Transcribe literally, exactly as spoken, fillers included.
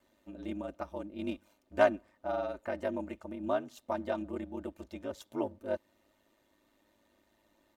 lima tahun ini. Dan uh, kerajaan memberi komitmen sepanjang dua ribu dua puluh tiga sepuluh